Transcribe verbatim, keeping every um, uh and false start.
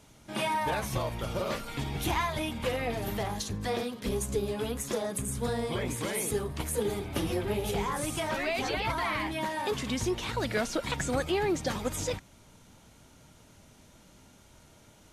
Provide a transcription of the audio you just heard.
Yeah. That's off the hook. Cali girl, fashion thing, pierced earrings, studs and swings. Bling, bling. So excellent earrings. Cali girl, where'd you get that? Introducing Cali Girl So Excellent Earrings doll with six